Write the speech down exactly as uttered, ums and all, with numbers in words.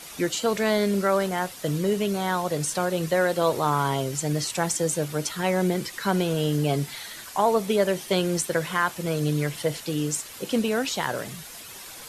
your children growing up and moving out and starting their adult lives, and the stresses of retirement coming and all of the other things that are happening in your fifties, it can be earth-shattering.